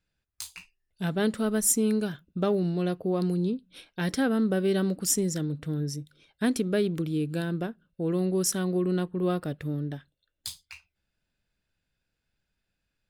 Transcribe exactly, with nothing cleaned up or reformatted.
Abantu abasinga bawummula ku Wamunyi ate abamu babeera mu kusinza Mutonzi anti Bayibuli egamba olongoosanga olunaku lwa Katonda.